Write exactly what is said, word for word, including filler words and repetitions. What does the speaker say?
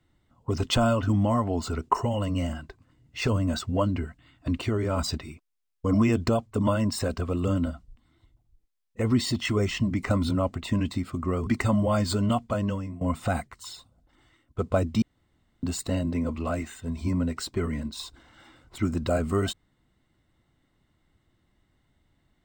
or the child who marvels at a crawling ant, showing us wonder and curiosity when we adopt the mindset of a learner. Every situation becomes an opportunity for growth. We become wiser not by knowing more facts, but by deep understanding of life and human experience through the diverse